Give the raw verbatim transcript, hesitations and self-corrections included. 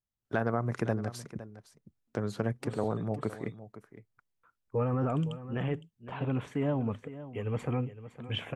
لا انا بعمل كده لنفسي. بالنسبه لك اللي هو بص، الموقف ايه؟ هو انا مدعم من ناحيه حاجه نفسيه ومبدا. يعني مثلا مش